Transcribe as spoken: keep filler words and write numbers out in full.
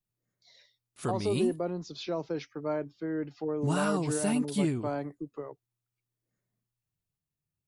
For also, me? the abundance of shellfish provide food for wow, larger thank animals you. like buying upo.